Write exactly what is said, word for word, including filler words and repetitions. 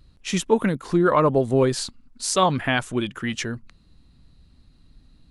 She spoke in a clear, audible voice, some half-witted creature.